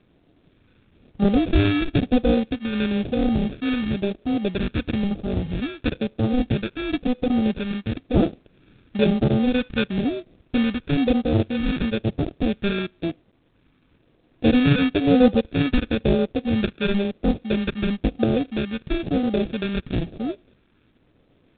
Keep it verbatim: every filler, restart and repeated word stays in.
Pemerintah Partai Politik di Indonesia masih menghadapi beberapa permasalahan terkait dengan indikator manajemen partai, di antaranya rekrutmen, pendidikan dan pelatihan anggota partai politik. Karena untuk mewujudkan partai politik yang berkualitas dan berdampak baik bagi konsolidasi demokrasi,